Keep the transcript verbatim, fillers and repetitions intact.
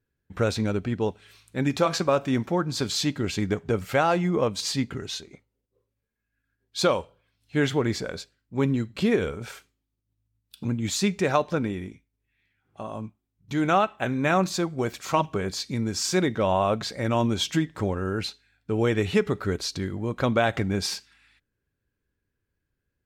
impressing other people. And he talks about the importance of secrecy, the, the value of secrecy. So here's what he says. When you give, when you seek to help the needy, um, do not announce it with trumpets in the synagogues and on the street corners the way the hypocrites do. We'll come back in this